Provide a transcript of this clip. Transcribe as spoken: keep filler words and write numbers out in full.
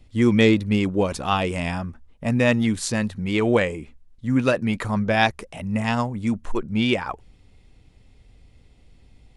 You made me what I am, and then you sent me away. You let me come back, and now you put me out.